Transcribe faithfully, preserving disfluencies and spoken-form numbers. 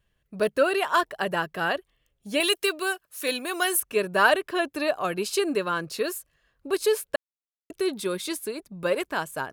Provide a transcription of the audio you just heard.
بطور اکھ اداکار، ییٚلہ تہ بہٕ فلمہ منٛز کردارٕ خٲطرٕ آڈیشن دوان چھُس، بہٕ چھُس تمہ تہٕ جوشہٕ سۭتۍ بٔرتھ آسان۔